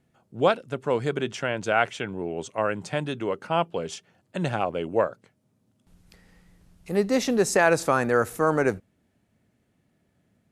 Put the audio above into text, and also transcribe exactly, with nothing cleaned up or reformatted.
what the prohibited transaction rules are intended to accomplish and how they work. In addition to satisfying their affirmative